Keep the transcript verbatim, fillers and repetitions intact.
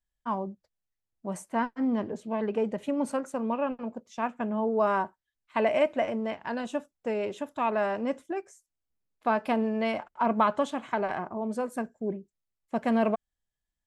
اقعد واستنى الاسبوع اللي جاي. ده في مسلسل مره انا ما كنتش عارفه ان هو حلقات، لان انا شفت شفته على نتفليكس، فكان أربعتاشر حلقه، هو مسلسل كوري، فكان